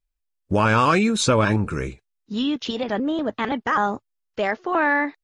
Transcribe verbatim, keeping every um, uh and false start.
Why are you so angry? You cheated on me with Annabelle. Therefore,